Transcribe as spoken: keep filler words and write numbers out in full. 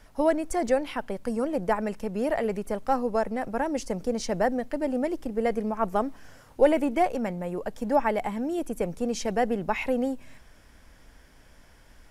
هو نتاج حقيقي للدعم الكبير الذي تلقاه برامج تمكين الشباب من قبل ملك البلاد المعظم، والذي دائما ما يؤكد على أهمية تمكين الشباب البحريني